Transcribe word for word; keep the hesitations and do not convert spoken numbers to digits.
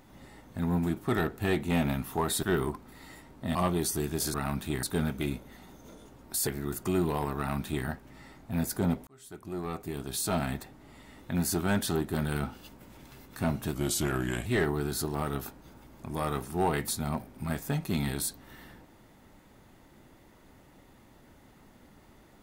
And when we put our peg in and force it through, and obviously this is around here, it's going to be secured with glue all around here, and it's going to push the glue out the other side, and it's eventually going to come to this area here where there's a lot of a lot of voids. Now my thinking is